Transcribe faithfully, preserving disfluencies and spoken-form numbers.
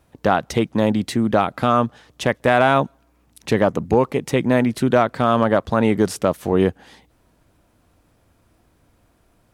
dot take ninety-two dot com. Check that out. Check out the book at take ninety-two dot com. I got plenty of good stuff for you.